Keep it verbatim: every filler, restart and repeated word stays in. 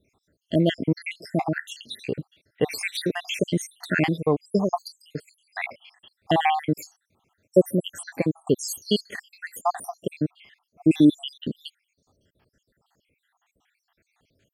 And that makes so much too. There's situations sometimes where we have to fight, and it's not something we speak, it's not something we